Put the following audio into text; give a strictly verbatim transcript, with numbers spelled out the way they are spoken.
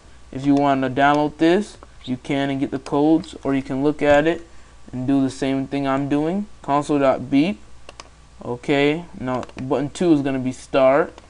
If you want to download this, you can and get the codes, or you can look at it and do the same thing I'm doing. Console.beep. Okay, now button two is going to be start.